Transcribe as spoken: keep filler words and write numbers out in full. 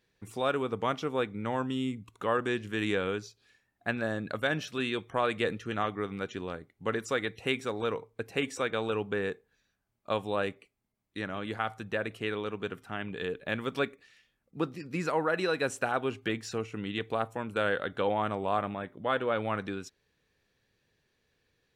flooded with a bunch of like normie garbage videos, and then eventually you'll probably get into an algorithm that you like. But it's like it takes a little it takes like a little bit of like, you know, you have to dedicate a little bit of time to it. And with like with th- these already like established big social media platforms that I, I go on a lot, I'm like, why do I want to do this?